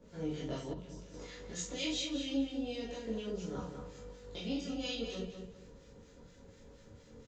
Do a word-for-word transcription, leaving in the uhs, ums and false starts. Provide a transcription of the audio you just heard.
недовольна. Настоящего имени я так и не узнала. Видел я ее только